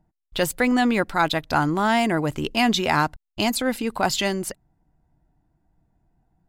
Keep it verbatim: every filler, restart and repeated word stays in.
Just bring them your project online or with the Angie app, answer a few questions,